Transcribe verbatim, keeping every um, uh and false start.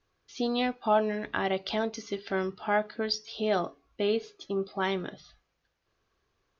senior partner at accountancy firm Parkhurst Hill, based in Plymouth.